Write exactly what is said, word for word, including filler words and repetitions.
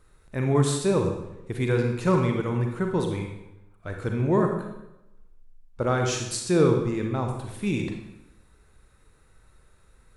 And worse still, if he doesn't kill me but only cripples me, I couldn't work. But I should still be a mouth to feed.